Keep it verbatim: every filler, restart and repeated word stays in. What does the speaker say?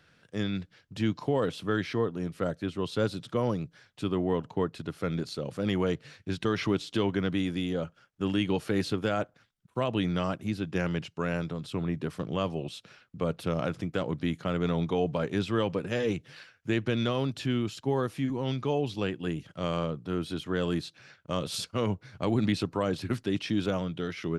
in due course, very shortly. In fact, Israel says it's going to the World Court to defend itself. Anyway, is Dershowitz still going to be the uh, the legal face of that? Probably not. He's a damaged brand on so many different levels, but uh, I think that would be kind of an own goal by Israel. But hey, they've been known to score a few own goals lately, uh, those Israelis. Uh, so I wouldn't be surprised if they choose Alan Dershowitz